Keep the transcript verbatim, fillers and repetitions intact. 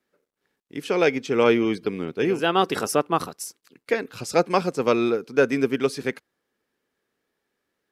אי אפשר להגיד שלא היו הזדמנויות. היו. זה אמרתי, חסרת מחץ. כן, חסרת מחץ, אבל אתה יודע, דין דוד לא שיחק